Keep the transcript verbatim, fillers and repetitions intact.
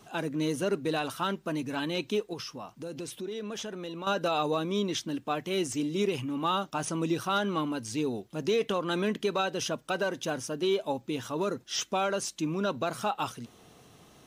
ارګنایزر بلال خان په نگرانۍ کې وشوه. د دستوري مشر ملما د عوامي نېشنل پارټي ضلعي رهنما قاسم علي خان محمدزی و. په دې ټورنمنت کې بعد شب قدر چارصدي او پیښور شپاړس ټیمونه برخه اخلي.